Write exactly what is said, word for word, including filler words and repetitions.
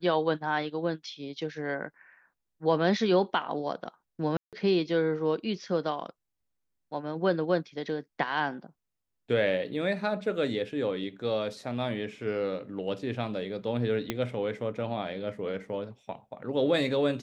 要问他一个问题，就是我们是有把握的，我们可以就是说预测到我们问的问题的这个答案的。对，因为它这个也是有一个相当于是逻辑上的一个东西，就是一个手会说真话，一个手会说谎话。如果问一个问题